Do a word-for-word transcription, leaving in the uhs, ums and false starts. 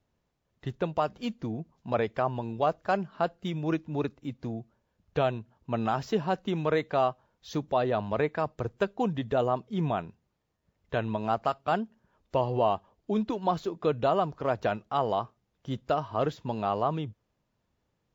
Di tempat itu, mereka menguatkan hati murid-murid itu dan menasihati mereka supaya mereka bertekun di dalam iman, dan mengatakan bahwa untuk masuk ke dalam kerajaan Allah, kita harus mengalami